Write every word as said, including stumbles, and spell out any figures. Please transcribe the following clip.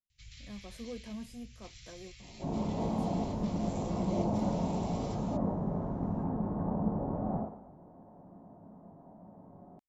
なんかすごい楽しかったよ。